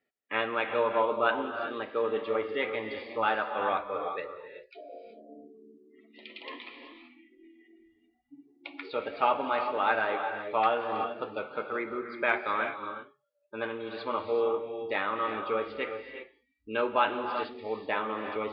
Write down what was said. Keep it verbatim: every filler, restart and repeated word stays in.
and let go of all the buttons and let go of the joystick and just slide up the rock a little bit. So at the top of my slide, I pause and put the cookery boots back on, and then you just want to hold down on the joystick. No buttons, just hold down on the joystick.